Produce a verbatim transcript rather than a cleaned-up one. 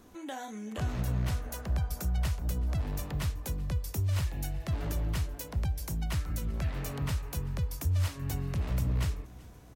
Dum dum.